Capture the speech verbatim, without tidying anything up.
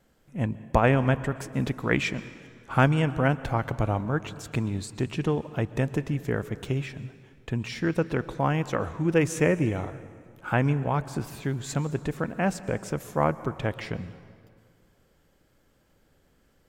and biometrics integration. Jaime and Brent talk about how merchants can use digital identity verification to ensure that their clients are who they say they are. Jaime walks us through some of the different aspects of fraud protection.